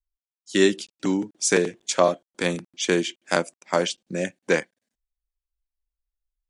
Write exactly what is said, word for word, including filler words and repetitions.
yek, du, sê, çar, pênc, şeş, heft, heşt, neh, deh.